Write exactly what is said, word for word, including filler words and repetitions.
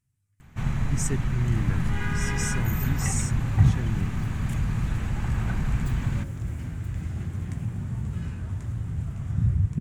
dix-sept mille six cent dix Chêne.